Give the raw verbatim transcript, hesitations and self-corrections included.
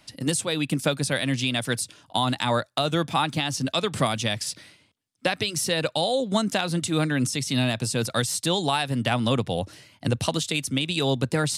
In this way, we can focus our energy and efforts on our other podcasts and other projects. That being said, all one thousand two hundred sixty-nine episodes are still live and downloadable, and the published dates may be old, but there are